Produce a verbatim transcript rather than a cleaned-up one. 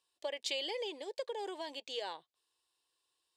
பரீட்சையில நீ நூத்துக்கு நூறு வாங்கிட்டியா?